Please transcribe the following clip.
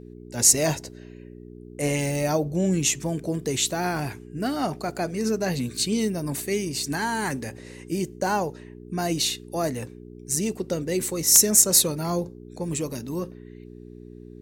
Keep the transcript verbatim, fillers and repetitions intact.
tá certo? É, alguns vão contestar, não, com a camisa da Argentina não fez nada e tal, mas olha, Zico também foi sensacional como jogador.